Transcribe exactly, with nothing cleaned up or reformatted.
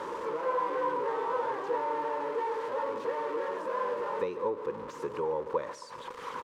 They opened the door west.